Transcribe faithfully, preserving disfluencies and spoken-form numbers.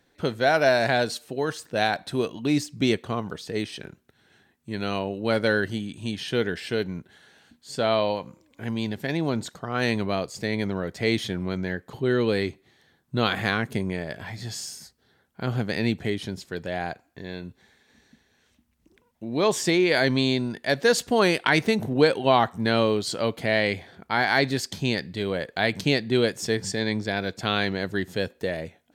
Pivetta has forced that to at least be a conversation, you know, whether he, he should or shouldn't. So, I mean, if anyone's crying about staying in the rotation when they're clearly not hacking it, I just, I don't have any patience for that. And we'll see. I mean, at this point, I think Whitlock knows, okay, I, I just can't do it. I can't do it six innings at a time every fifth day.